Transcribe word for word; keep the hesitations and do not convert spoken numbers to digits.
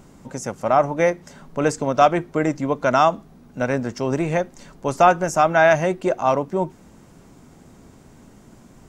मौके से फरार हो गए। पुलिस के मुताबिक पीड़ित युवक का नाम नरेंद्र चौधरी है। पूछताछ में सामने आया है कि आरोपियों